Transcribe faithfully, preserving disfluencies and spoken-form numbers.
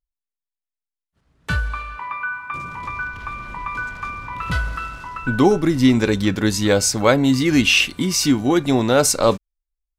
Добрый день, дорогие друзья, с вами Зидыч, и сегодня у нас